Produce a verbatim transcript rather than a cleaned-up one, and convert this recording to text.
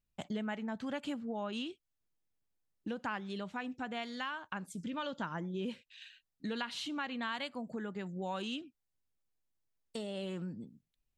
le marinature che vuoi, lo tagli, lo fai in padella, anzi prima lo tagli, lo lasci marinare con quello che vuoi e